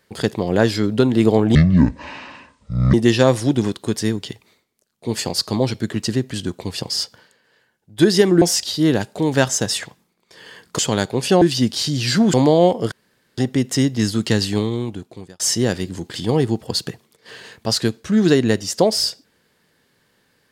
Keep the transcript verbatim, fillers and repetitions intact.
concrètement. Là, je donne les grandes lignes. Et déjà, vous, de votre côté, ok. Confiance. Comment je peux cultiver plus de confiance? Deuxième leçon, qui est la conversation. Sur la confiance, levier qui joue vraiment répéter des occasions de converser avec vos clients et vos prospects. Parce que plus vous avez de la distance,